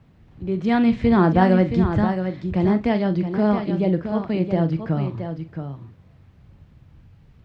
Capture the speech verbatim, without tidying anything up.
Il est dit en effet dans la Bhagavad Gita qu'à l'intérieur du corps, il y a le propriétaire du corps.